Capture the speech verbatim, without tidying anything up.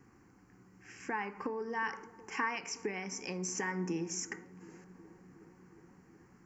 Frisolac Thai Express and Sandisk